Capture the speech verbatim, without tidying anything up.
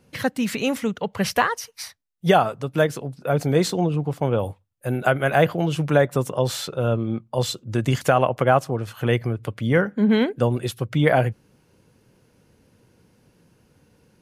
negatieve invloed op prestaties? Ja, dat blijkt op, uit de meeste onderzoeken van wel. En uit mijn eigen onderzoek blijkt dat als, um, als de digitale apparaten worden vergeleken met papier, mm-hmm. dan is papier eigenlijk